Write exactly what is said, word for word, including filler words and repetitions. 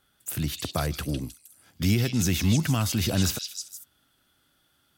Pflicht beitrugen. Die hätten sich mutmaßlich eines